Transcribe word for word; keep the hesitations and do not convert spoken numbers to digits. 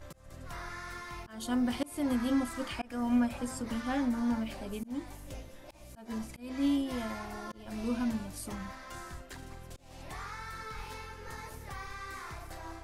عشان بحس ان دي المفروض حاجة هما يحسوا بيها ان هما محتاجيني، فبالتالي يعملوها من نفسهم.